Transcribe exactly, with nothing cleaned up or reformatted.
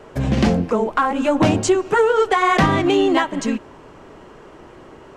Go out of your way to prove that I mean nothing to you.